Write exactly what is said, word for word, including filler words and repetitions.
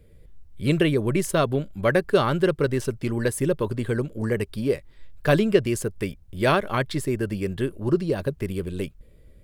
இன்றைய ஒடிசாவும் வடக்கு ஆந்திரப் பிரதேசத்தில் உள்ள சில பகுதிகளும் உள்ளடக்கிய கலிங்க தேசத்தை யார் ஆட்சி செய்தது என்று உறுதியாகத் தெரியவில்லை.